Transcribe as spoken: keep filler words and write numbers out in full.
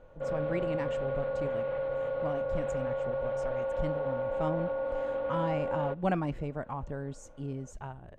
So I'm reading an actual book too, like, well, I can't say an actual book, sorry, it's Kindle on my phone. I, uh, one of my favorite authors is uh,